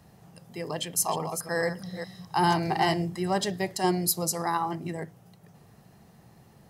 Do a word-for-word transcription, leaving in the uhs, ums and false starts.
the alleged assault would have occurred. Um, and the alleged victims was around either